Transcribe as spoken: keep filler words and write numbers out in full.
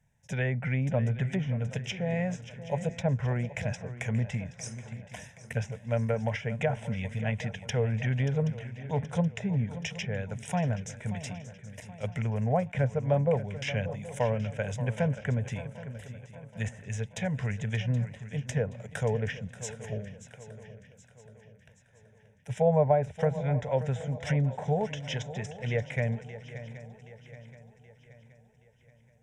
Today agreed on the division of the chairs of the temporary Knesset committees. Knesset member Moshe Gafni of United Torah Judaism will continue to chair the Finance Committee. A blue and white Knesset member will chair the Foreign Affairs and Defense Committee. This is a temporary division until a coalition is formed. The former Vice President of the Supreme Court, Justice Eliakim